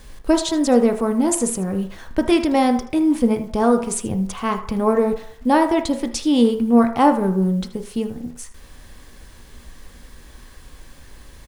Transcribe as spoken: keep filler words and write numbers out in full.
Questions are therefore necessary, but they demand infinite delicacy and tact in order neither to fatigue nor ever wound the feelings.